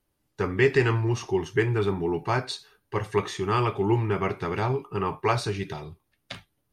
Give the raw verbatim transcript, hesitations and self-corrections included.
També tenen músculs ben desenvolupats per flexionar la columna vertebral en el pla sagital.